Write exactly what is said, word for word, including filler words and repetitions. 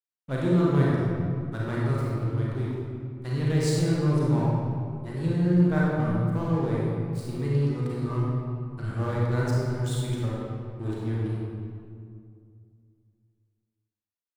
I do not mind. I mind nothing in my dream, and yet I stand above them all, and even in the background, far away, see Minnie looking on, and her eye glancing at her sweetheart, who is near me.